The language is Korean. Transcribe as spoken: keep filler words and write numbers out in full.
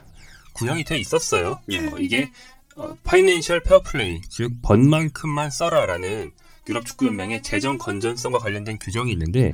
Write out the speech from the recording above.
구형이 돼 있었어요. 어, 이게 어, 파이낸셜 페어플레이, 즉 번만큼만 써라라는 유럽 축구연맹의 재정 건전성과 관련된 규정이 있는데